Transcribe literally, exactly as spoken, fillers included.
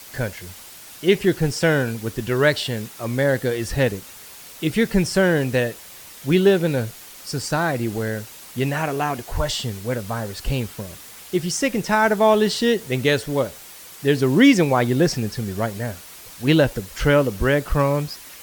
country. If you're concerned with the direction America is headed, if you're concerned that we live in a society where you're not allowed to question where the virus came from, if you're sick and tired of all this shit, then guess what? There's a reason why you're listening to me right now. We left a trail of breadcrumbs